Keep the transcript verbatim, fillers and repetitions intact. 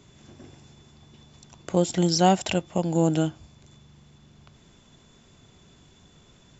послезавтра погода